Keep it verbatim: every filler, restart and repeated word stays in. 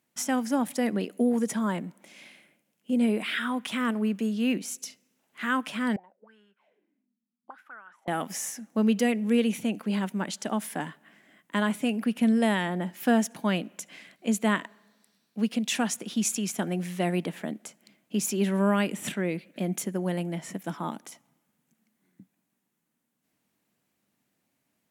ourselves off, don't we, all the time? You know, how can we be used? How can we offer ourselves when we don't really think we have much to offer? And I think we can learn, first point, is that we can trust that he sees something very different. He sees right through into the willingness of the heart.